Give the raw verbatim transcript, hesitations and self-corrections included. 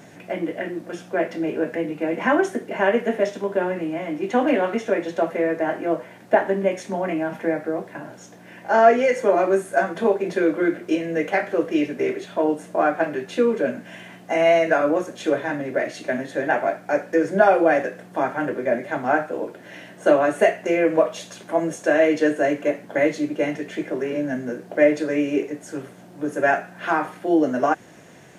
and and it was great to meet you at Bendigo. How was the how did the festival go in the end? You told me a lovely story just off air about your about the next morning after our broadcast. Uh, yes, well, I was um, talking to a group in the Capitol Theatre there, which holds five hundred children, and I wasn't sure how many were actually going to turn up. I, I, there was no way that the five hundred were going to come, I thought. So I sat there and watched from the stage as they get, gradually began to trickle in, and the, gradually it sort of was about half full, and the light